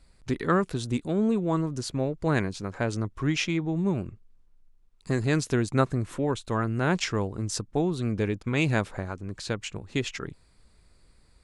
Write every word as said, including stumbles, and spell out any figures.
The Earth is the only one of the small planets that has an appreciable moon, and hence there is nothing forced or unnatural in supposing that it may have had an exceptional history.